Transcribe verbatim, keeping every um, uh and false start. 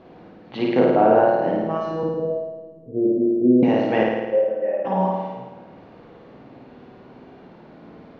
Jacob Ballas and Maslow, he, he has mentioned that of